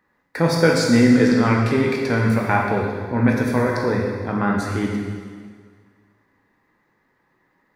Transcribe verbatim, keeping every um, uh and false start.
Custard's name is an archaic term for apple, or metaphorically, a man's head.